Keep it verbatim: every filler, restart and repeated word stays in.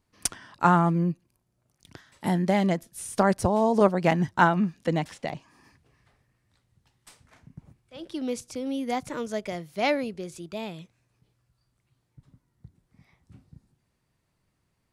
Um, and then it starts all over again um, the next day. Thank you, Miz Toomey. That sounds like a very busy day.